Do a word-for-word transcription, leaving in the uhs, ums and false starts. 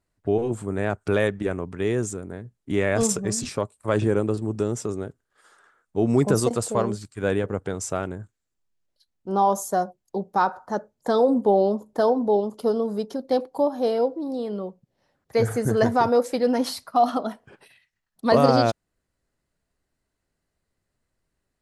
povo, né? A plebe, a nobreza, né? E é essa, esse Uhum, choque que vai gerando as mudanças, né? Ou com muitas outras formas certeza. de que daria para pensar, né? Nossa, o papo tá tão bom, tão bom, que eu não vi que o tempo correu, menino. Preciso levar meu filho na escola. Mas a gente